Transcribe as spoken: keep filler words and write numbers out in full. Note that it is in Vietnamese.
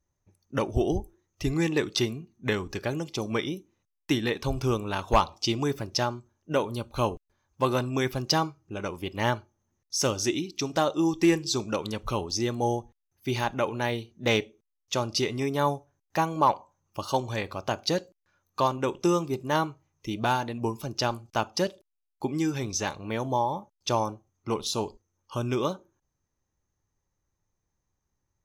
Đậu hũ thì nguyên liệu chính đều từ các nước châu Mỹ, tỷ lệ thông thường là khoảng chín mươi phần trăm đậu nhập khẩu và gần mười phần trăm là đậu Việt Nam. Sở dĩ chúng ta ưu tiên dùng đậu nhập khẩu giê em ô vì hạt đậu này đẹp, tròn trịa như nhau, căng mọng và không hề có tạp chất. Còn đậu tương Việt Nam thì ba đến bốn phần trăm tạp chất, cũng như hình dạng méo mó, tròn, lộn xộn. Hơn nữa,